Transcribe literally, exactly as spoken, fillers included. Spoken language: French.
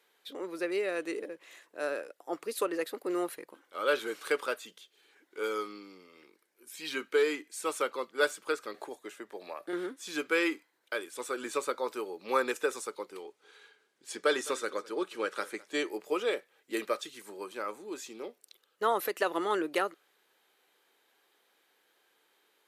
Vous avez euh, des, euh, euh, emprise sur les actions que nous on fait, quoi. Alors là, je vais être très pratique. Euh, si je paye cent cinquante, là c'est presque un cours que je fais pour moi. Mm-hmm. Si je paye, allez, cent, les cent cinquante euros, moins N F T à cent cinquante euros, c'est pas les cent cinquante euros qui vont être affectés au projet. Il y a une partie qui vous revient à vous aussi, non? Non, en fait, là vraiment, on le garde.